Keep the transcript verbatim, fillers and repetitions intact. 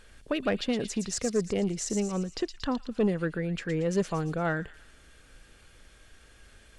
Quite by chance, he discovered Dandy sitting on the tip top of an evergreen tree as if on guard.